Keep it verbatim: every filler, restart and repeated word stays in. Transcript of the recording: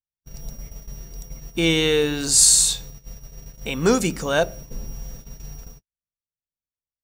is a movie clip